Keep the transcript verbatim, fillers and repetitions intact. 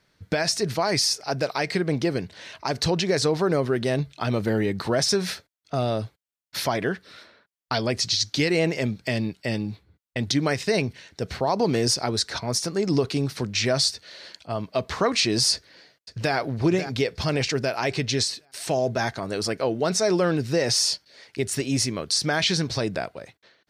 best advice that I could have been given. I've told you guys over and over again, I'm a very aggressive uh, fighter. I like to just get in and, and, and, and do my thing. The problem is I was constantly looking for just um, approaches that wouldn't yeah. get punished or that I could just fall back on. It was like, oh, once I learned this, it's the easy mode. Smash isn't played that way.